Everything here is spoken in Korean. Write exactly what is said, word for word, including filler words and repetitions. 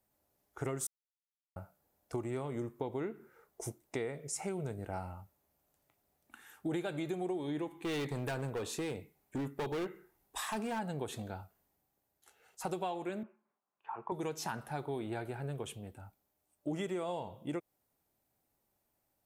그럴 수 없다. 도리어 율법을 굳게 세우느니라. 우리가 믿음으로 의롭게 된다는 것이 율법을 파기하는 것인가? 사도 바울은 결코 그렇지 않다고 이야기하는 것입니다. 오히려 이렇게